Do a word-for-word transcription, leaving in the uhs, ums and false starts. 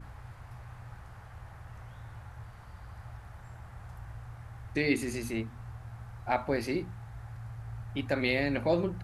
Sí, sí, sí, sí. Ah, pues sí. Y también juegos